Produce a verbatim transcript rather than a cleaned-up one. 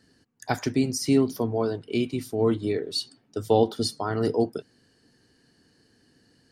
After being sealed for more than eighty-four years, the vault was finally opened.